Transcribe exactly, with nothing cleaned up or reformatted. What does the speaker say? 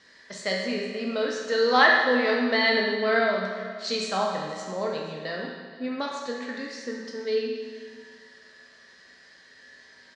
Says he is the most delightful young man in the world. She saw him this morning, you know. You must introduce him to me.